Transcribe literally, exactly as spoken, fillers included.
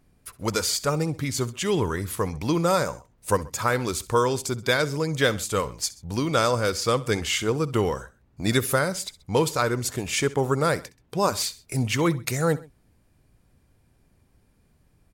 with a stunning piece of jewelry from Blue Nile. From timeless pearls to dazzling gemstones, Blue Nile has something she'll adore. Need it fast? Most items can ship overnight. Plus, enjoy guaranteed